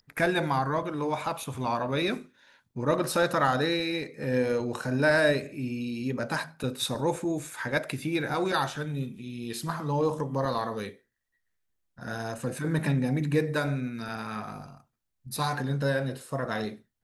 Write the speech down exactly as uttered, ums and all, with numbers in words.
اتكلم مع الراجل اللي هو حبسه في العربية، والراجل سيطر عليه آه، وخلاه ي- يبقى تحت تصرفه في حاجات كتير قوي عشان ي- يسمح له ان هو يخرج بره العربية. آه، فالفيلم كان جميل جدا. آه، انصحك ان انت يعني تتفرج عليه.